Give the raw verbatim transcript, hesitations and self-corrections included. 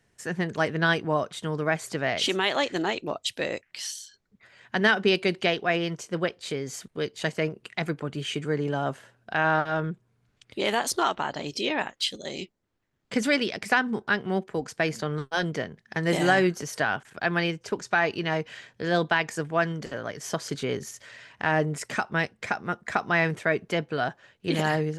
I think like the Night Watch and all the rest of it. She might like the Night Watch books. And that would be a good gateway into the Witches, which I think everybody should really love. Um, yeah, that's not a bad idea, actually. Because really, because Ankh-Morpork's based on London, and there's yeah. loads of stuff. And when he talks about, you know, the little bags of wonder, like sausages, and cut my cut my cut my own throat dibbler, you yeah. know,